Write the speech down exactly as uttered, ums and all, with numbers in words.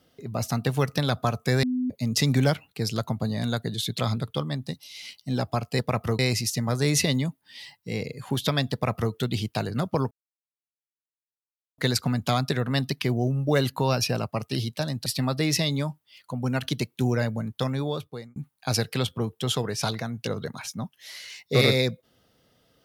bastante fuerte en la parte de en Singular, que es la compañía en la que yo estoy trabajando actualmente, en la parte para de sistemas de diseño, eh, justamente para productos digitales, ¿no? Por lo que les comentaba anteriormente, que hubo un vuelco hacia la parte digital. Entonces, sistemas de diseño con buena arquitectura, buen tono y voz pueden hacer que los productos sobresalgan entre los demás, ¿no? Eh,